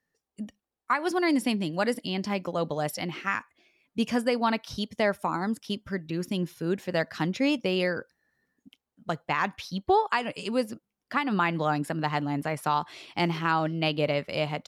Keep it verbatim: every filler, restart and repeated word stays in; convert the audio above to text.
I was wondering the same thing. What is anti-globalist? And ha- because they want to keep their farms, keep producing food for their country, they are like bad people? I don't, it was kind of mind-blowing, some of the headlines I saw and how negative it had